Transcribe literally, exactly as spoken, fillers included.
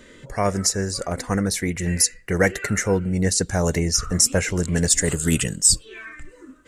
Provinces, autonomous regions, direct controlled municipalities and special administrative regions.